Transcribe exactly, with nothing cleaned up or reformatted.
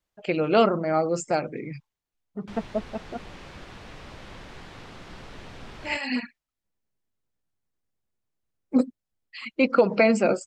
que el olor me va a gustar, diga. Y compensas.